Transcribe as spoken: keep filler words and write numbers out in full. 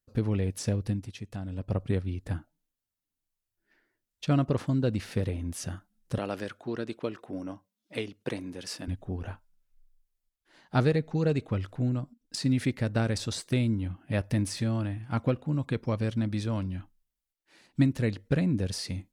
consapevolezza e autenticità nella propria vita. C'è una profonda differenza tra l'aver cura di qualcuno e il prendersene cura. Avere cura di qualcuno significa dare sostegno e attenzione a qualcuno che può averne bisogno, mentre il prendersi